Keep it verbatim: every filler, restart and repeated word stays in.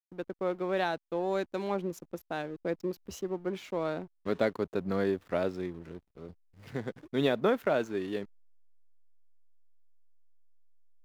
тебе такое говорят, то это можно сопоставить. Поэтому спасибо большое. Вот так вот одной фразой уже. Ну, не одной фразой, я